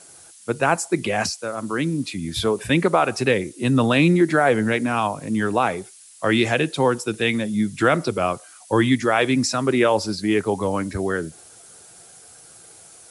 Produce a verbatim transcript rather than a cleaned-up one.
But that's the guest that I'm bringing to you. So think about it today. In the lane you're driving right now in your life, are you headed towards the thing that you've dreamt about, or are you driving somebody else's vehicle going to where